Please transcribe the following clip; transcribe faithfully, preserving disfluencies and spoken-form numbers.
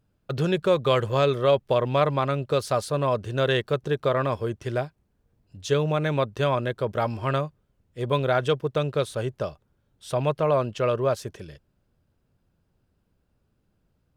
ଆଧୁନିକ ଗଢ଼ୱାଲର ପରମାର୍‌ମାନଙ୍କ ଶାସନ ଅଧୀନରେ ଏକତ୍ରୀକରଣ ହୋଇଥିଲା, ଯେଉଁମାନେ ମଧ୍ୟ ଅନେକ ବ୍ରାହ୍ମଣ ଏବଂ ରାଜପୁତଙ୍କ ସହିତ ସମତଳ ଅଞ୍ଚଳରୁ ଆସିଥିଲେ ।